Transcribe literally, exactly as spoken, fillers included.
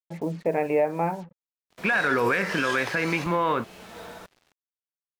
funcionalidad más. Claro, lo ves, lo ves ahí mismo.